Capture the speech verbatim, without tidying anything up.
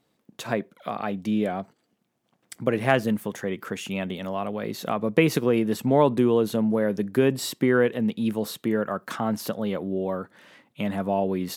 type uh, idea, but it has infiltrated Christianity in a lot of ways. Uh, but basically, this moral dualism where the good spirit and the evil spirit are constantly at war and have always